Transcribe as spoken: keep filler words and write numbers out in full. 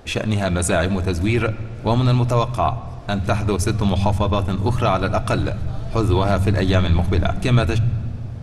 شأنها مزاعم وتزوير، ومن المتوقع أن تحذو ست محافظات أخرى على الأقل حذوها في الأيام المقبلة. كما تش...